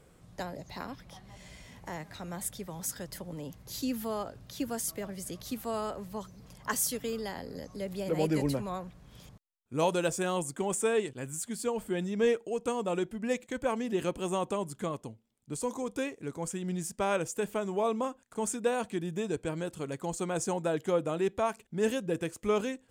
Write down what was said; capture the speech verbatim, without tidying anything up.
dans le parc. Euh, comment est-ce qu'ils vont se retourner? Qui va, qui va superviser? Qui va, va assurer la, la, le bien-être le bon de tout le monde? Lors de la séance du conseil, la discussion fut animée autant dans le public que parmi les représentants du canton. De son côté, le conseiller municipal Stéphane Walma considère que l'idée de permettre la consommation d'alcool dans les parcs mérite d'être explorée,